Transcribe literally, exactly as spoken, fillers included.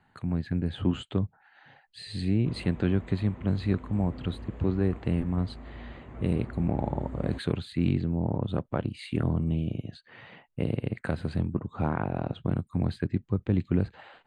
como dicen, de susto. Sí, siento yo que siempre han sido como otros tipos de temas, eh, como exorcismos, apariciones, eh, casas embrujadas, bueno, como este tipo de películas,